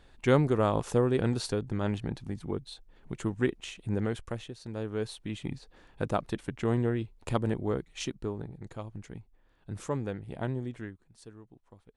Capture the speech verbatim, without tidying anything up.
Joam Garral thoroughly understood the management of these woods, which were rich in the most precious and diverse species, adapted for joinery, cabinet work, shipbuilding and carpentry, and from them he annually drew considerable profit.